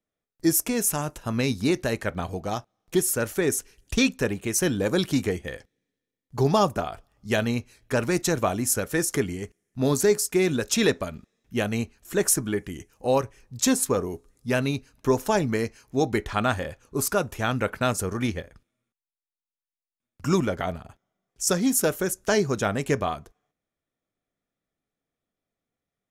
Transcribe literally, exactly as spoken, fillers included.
इसके साथ हमें यह तय करना होगा कि सरफेस ठीक तरीके से लेवल की गई है। घुमावदार यानी कर्वेचर वाली सरफेस के लिए मोज़ेक्स के लचीलेपन यानी फ्लेक्सिबिलिटी और जिस स्वरूप यानी प्रोफाइल में वो बिठाना है उसका ध्यान रखना जरूरी है। ग्लू लगाना। सही सरफेस तय हो जाने के बाद